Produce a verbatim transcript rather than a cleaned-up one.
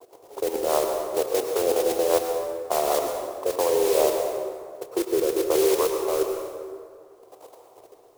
in uh, in bringing it in there. Um, definitely uh, appreciate everybody who works hard.